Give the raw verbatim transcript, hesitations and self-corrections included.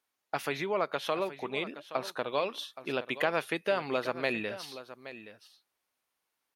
Afegiu a la cassola el conill, els caragols i la picada feta amb les ametlles.